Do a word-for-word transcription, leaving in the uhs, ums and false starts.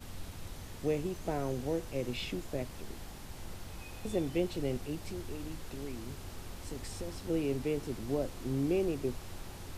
where he found work at a shoe factory. His invention in eighteen eighty-three successfully invented what many be